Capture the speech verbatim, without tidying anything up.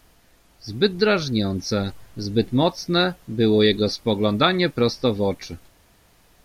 Zbyt drażniące, zbyt mocne było jego spoglądanie prosto w oczy.